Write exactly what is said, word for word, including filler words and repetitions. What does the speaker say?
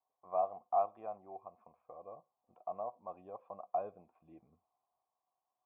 waren Adrian Johann von Voerder und Anna Maria von Alvensleben.